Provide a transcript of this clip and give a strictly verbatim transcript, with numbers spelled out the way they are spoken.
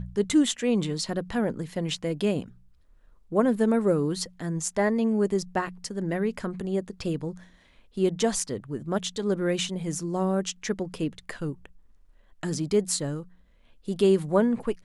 The two strangers had apparently finished their game. One of them arose, and standing with his back to the merry company at the table, he adjusted with much deliberation his large triple-caped coat. As he did so, he gave one quick